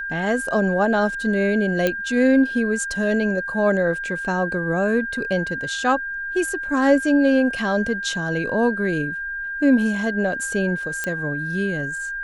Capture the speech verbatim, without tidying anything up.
as on one afternoon in late June he was turning the corner of Trafalgar Road to enter the shop, he surprisingly encountered Charlie Orgreave, whom he had not seen for several years.